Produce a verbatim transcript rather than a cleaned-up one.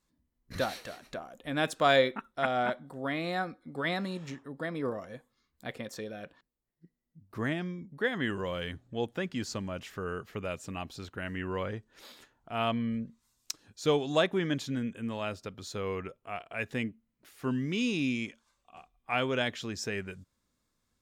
dot dot dot, and that's by uh, Graham Grammy Grammy Roy. I can't say that. Graham Grammy Roy. Well, thank you so much for for that synopsis, Grammy Roy. Um, so like we mentioned in, in the last episode, I, I think for me, I would actually say that